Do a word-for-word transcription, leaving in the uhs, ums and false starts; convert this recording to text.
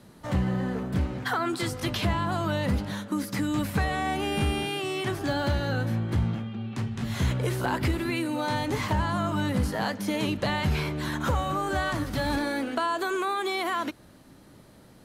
I'm just a coward who's too afraid of love. If I could rewind the hours, I'd take back all I've done. By the morning I'll be